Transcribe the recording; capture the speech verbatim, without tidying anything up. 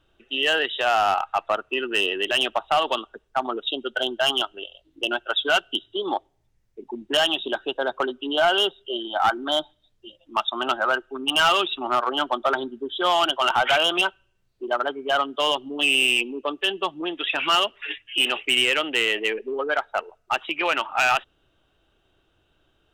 actividades ya a partir de, del año pasado, cuando festejamos los ciento treinta años de, de nuestra ciudad, hicimos el cumpleaños y la fiesta de las colectividades, eh, al mes eh, más o menos de haber culminado, hicimos una reunión con todas las instituciones, con las academias, y la verdad que quedaron todos muy muy contentos, muy entusiasmados, y nos pidieron de, de, de volver a hacerlo. Así que bueno, a,